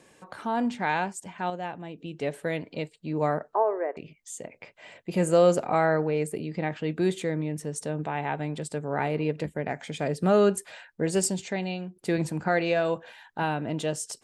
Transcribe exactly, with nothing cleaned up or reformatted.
Contrast how that might be different if you are already sick, because those are ways that you can actually boost your immune system by having just a variety of different exercise modes, resistance training, doing some cardio, um, and just